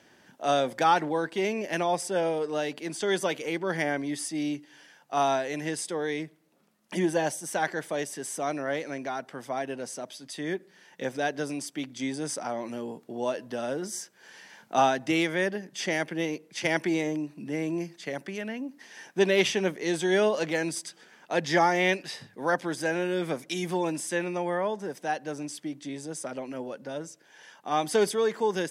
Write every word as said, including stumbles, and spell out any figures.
of God working. And also, like in stories like Abraham, you see uh, in his story, he was asked to sacrifice his son, right? And then God provided a substitute. If that doesn't speak Jesus, I don't know what does. Uh, David championing, championing, championing the nation of Israel against a giant representative of evil and sin in the world. If that doesn't speak Jesus, I don't know what does. Um, so it's really cool to